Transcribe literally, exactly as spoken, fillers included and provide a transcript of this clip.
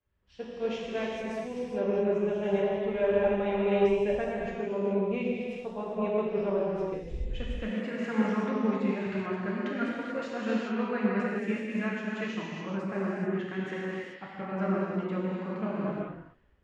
Szybkość reakcji służb na różne zdarzenia, które mają miejsce, tak byśmy mogli jeździć swobodnie, podróżować bezpiecznie. Przedstawiciel samorządu Moździeja Tomaskowicza nas podkreśla, że drogowe inwestycje zawsze cieszą korzystających mieszkańców, a wprowadzone w poniedziałek kontrolne